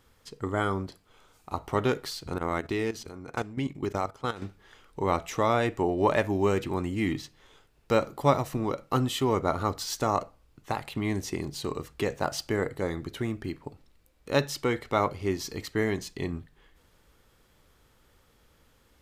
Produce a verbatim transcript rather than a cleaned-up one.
around our products and our ideas, and, and meet with our clan or our tribe or whatever word you want to use. But quite often we're unsure about how to start that community and sort of get that spirit going between people. Ed spoke about his experience in